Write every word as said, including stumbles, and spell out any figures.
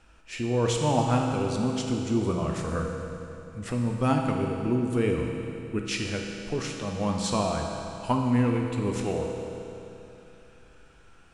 She wore a small hat that was much too juvenile for her, and from the back of it a blue veil, which she had pushed on one side, hung nearly to the floor.